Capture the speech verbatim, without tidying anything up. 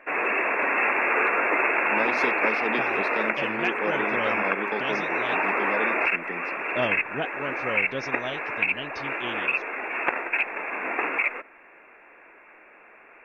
Myself also did extensively oriented microphone literary sentence. Oh, Retro doesn't like the nineteen eighties.